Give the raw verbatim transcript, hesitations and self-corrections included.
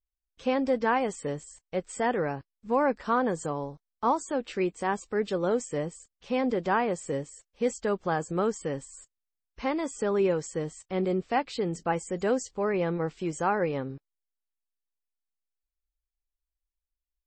candidiasis, et cetera. Voriconazole also treats aspergillosis, candidiasis, histoplasmosis, penicilliosis, and infections by Pseudosporium or Fusarium.